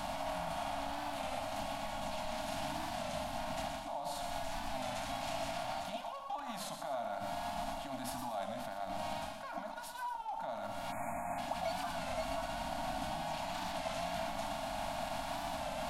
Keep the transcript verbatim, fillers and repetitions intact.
Nossa. Quem rolou isso, cara? Tinha um descido lá, né, ferrado? Cara, como é que você já rolou, cara?